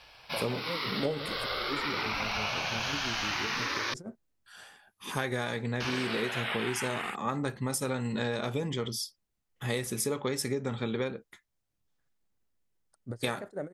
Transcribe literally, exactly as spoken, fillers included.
فممكن كويسة. حاجة أجنبي لقيتها كويسة، عندك مثلا افنجرز، هي سلسلة كويسة جدا، خلي بالك. بس يعني كابتن